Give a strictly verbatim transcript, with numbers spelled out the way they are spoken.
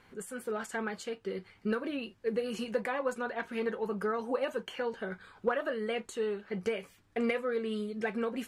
since the last time I checked it. Nobody, the, he, the guy was not apprehended, or the girl, whoever killed her, whatever led to her death, and never really, like, nobody